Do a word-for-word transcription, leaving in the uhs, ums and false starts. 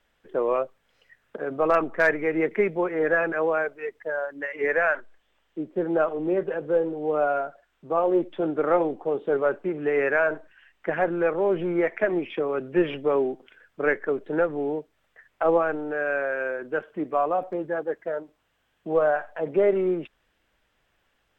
بەڵام کارگەریەکەی بۆ ئێران ئەوە بێ کە لە ئێران ئیتر ناومێد ئەبن و باڵی توندڕە و کۆنسەرواتیڤ لە ئێران کە هەر لە ڕۆژی یەکەمیشەوە دژ بە و ڕێکەوتنە بوو ئەوان دەستی باڵا پەیدا دەکەن و ئەگەری